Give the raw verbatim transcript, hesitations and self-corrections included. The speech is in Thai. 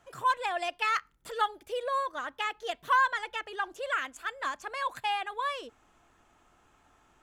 โคตรเลวเลยแกลงที่ลูกเหรอแกเกลียดพ่อมาแล้วแกไปลงที่หลานฉันเหรอฉันไม่โอเคนะเว้ย